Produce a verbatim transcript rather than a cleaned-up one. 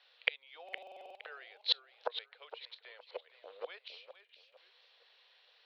In your experience from a coaching standpoint, which